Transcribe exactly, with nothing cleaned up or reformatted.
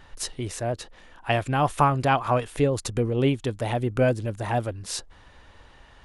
he said. "I have now found out how it feels to be relieved of the heavy burden of the heavens."